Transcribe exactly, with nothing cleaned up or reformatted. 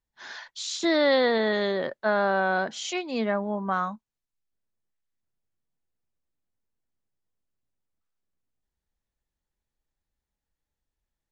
是呃虚拟人物吗？